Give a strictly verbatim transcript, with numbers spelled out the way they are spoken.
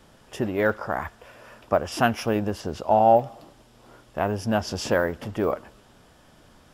to the aircraft. But essentially, this is all that is necessary to do it.